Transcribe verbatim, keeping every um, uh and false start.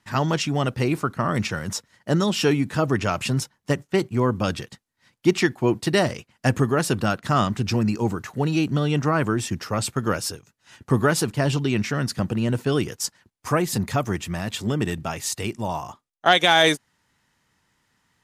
how much you want to pay for car insurance, and they'll show you coverage options that fit your budget. Get your quote today at Progressive dot com to join the over twenty-eight million drivers who trust Progressive. Progressive Casualty Insurance Company and Affiliates. Price and coverage match limited by state law. All right, guys.